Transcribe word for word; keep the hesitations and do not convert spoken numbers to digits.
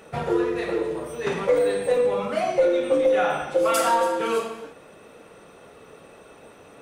Del tempo, tu devi portare il tempo a meglio di tutti gli altri. One, two,